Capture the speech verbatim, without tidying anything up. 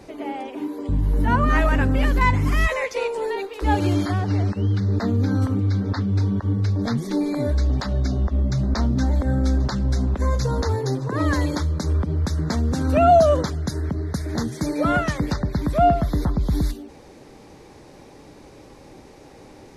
Today. So I want to feel that energy to make me know you love it. One, two, one, two.